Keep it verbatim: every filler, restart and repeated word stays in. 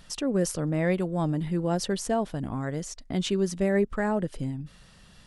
Mister Whistler married a woman who was herself an artist, and she was very proud of him.